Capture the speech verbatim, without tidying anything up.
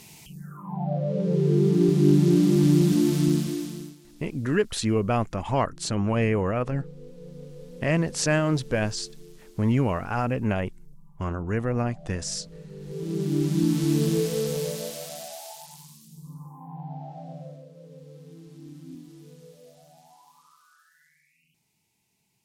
It grips you about the heart some way or other, and it sounds best when you are out at night on a river like this.